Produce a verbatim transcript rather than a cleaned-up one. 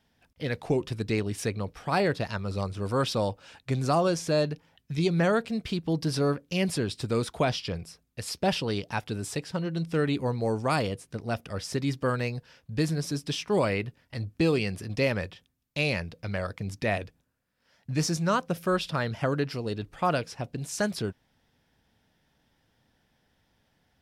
In a quote to the Daily Signal prior to Amazon's reversal, Gonzalez said, "The American people deserve answers to those questions, especially after the six hundred thirty or more riots that left our cities burning, businesses destroyed, and billions in damage, and Americans dead." This is not the first time heritage-related products have been censored.